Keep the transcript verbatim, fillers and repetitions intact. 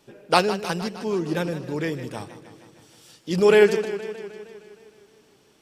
나는 반딧불이라는 노래입니다. 이 노래를 듣고